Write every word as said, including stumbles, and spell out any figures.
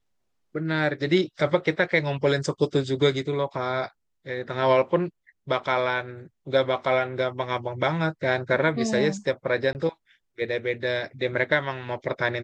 Benar. Jadi apa kita kayak ngumpulin sekutu juga gitu loh Kak. Eh, di tengah walaupun bakalan nggak bakalan gampang-gampang banget kan karena biasanya Hmm. setiap kerajaan tuh beda-beda. Dia mereka emang mau pertahanin